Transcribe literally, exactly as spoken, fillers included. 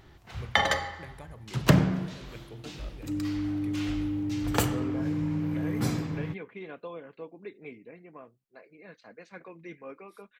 mình đang có đồng nghiệp mình cũng không nỡ vậy. Đấy, đấy nhiều khi là tôi là tôi cũng định nghỉ đấy, nhưng mà lại nghĩ là chả biết sang công ty mới có có